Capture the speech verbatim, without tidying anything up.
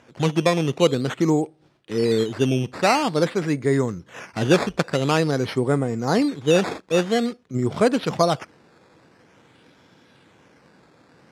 כמו שדיברנו מקודם, יש כאילו, אה, זה מומצא, אבל יש לזה היגיון. אז יש את הקרניים האלה שיורה מהעיניים, ויש אבן מיוחדת שיכולה